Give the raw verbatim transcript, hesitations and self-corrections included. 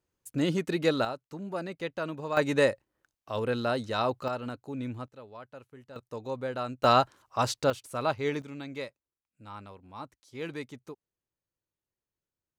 ಸ್ನೇಹಿತ್ರಿಗೆಲ್ಲ ತುಂಬಾನೇ ಕೆಟ್ಟ್ ಅನುಭವ ಆಗಿದೆ. ಅವ್ರೆಲ್ಲ ಯಾವ್ ಕಾರಣಕ್ಕೂ ನಿಮ್ಹತ್ರ ವಾಟರ್ ಫಿಲ್ಟರ್ ತಗೋಬೇಡ ಅಂತ ಅಷ್ಟಷ್ಟ್ ಸಲ ಹೇಳಿದ್ರು ನಂಗೆ. ನಾನವ್ರ್ ಮಾತ್ ಕೇಳ್ಬೇಕಿತ್ತು.